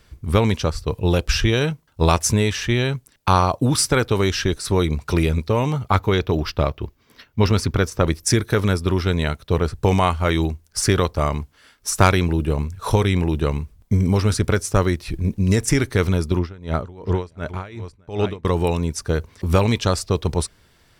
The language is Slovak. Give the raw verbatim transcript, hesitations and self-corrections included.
veľmi často lepšie, lacnejšie a ústretovejšie k svojim klientom, ako je to u štátu. Môžeme si predstaviť cirkevné združenia, ktoré pomáhajú sirotám, starým ľuďom, chorým ľuďom. Môžeme si predstaviť necirkevné združenia, rôzne aj polodobrovoľnícke. Veľmi často to pos-